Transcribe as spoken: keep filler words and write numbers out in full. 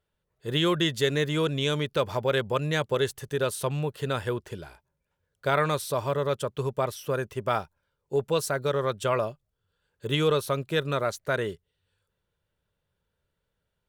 Rio de Janeiro ନିୟମିତ ଭାବରେ ବନ୍ୟା ପରିସ୍ଥିତିର ସମ୍ମୁଖୀନ ହେଉଥିଲା, କାରଣ ସହରର ଚତୁଃପାର୍ଶ୍ୱରେ ଥିବା ଉପସାଗରର ଜଳ ରିଓର ସଂକୀର୍ଣ୍ଣ ରାସ୍ତାରେ